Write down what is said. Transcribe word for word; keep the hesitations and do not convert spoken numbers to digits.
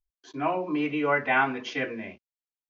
Snow meteor down the chimney.